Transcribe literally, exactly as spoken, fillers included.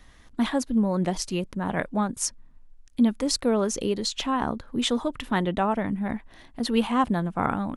My husband will investigate the matter at once. And if this girl is Ada's child, we shall hope to find a daughter in her, as we have none of our own.